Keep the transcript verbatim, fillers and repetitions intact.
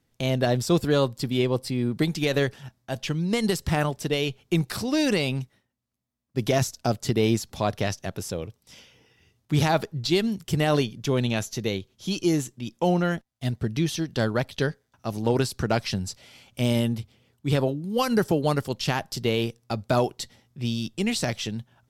And I'm so thrilled to be able to bring together a tremendous panel today, including the guest of today's podcast episode. We have Jim Kennelly joining us today. He is the owner and producer director of Lotus Productions. And we have a wonderful, wonderful chat today about the intersection